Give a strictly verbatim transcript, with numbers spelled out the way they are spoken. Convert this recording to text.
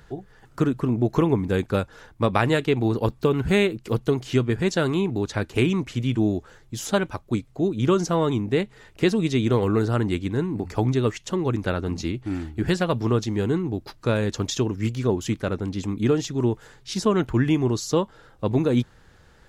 그, 그, 뭐 그런 겁니다. 그러니까 만약에 뭐 어떤 회, 어떤 기업의 회장이 뭐 자 개인 비리로 수사를 받고 있고 이런 상황인데 계속 이제 이런 언론에서 하는 얘기는 뭐 경제가 휘청거린다라든지 음. 이 회사가 무너지면은 뭐 국가에 전체적으로 위기가 올 수 있다라든지 좀 이런 식으로 시선을 돌림으로써 뭔가 이